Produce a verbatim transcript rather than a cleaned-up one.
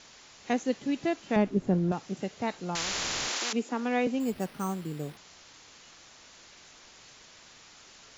As the Twitter thread is a, lo is a tad long, we'll be summarizing his account below.